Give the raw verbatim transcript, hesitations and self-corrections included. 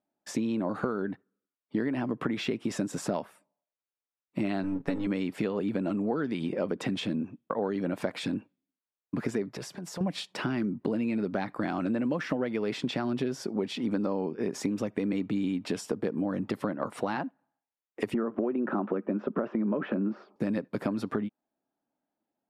seen or heard, you're going to have a pretty shaky sense of self. And then you may feel even unworthy of attention or even affection because they've just spent so much time blending into the background. And then emotional regulation challenges, which even though it seems like they may be just a bit more indifferent or flat, if you're avoiding conflict and suppressing emotions, then it becomes a pretty